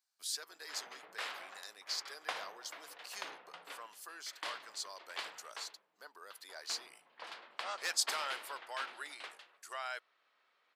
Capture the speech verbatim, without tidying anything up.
Seven days a week banking and extended hours with Cube from First Arkansas Bank and Trust. Member F D I C. It's time for Bart Reed. Drive.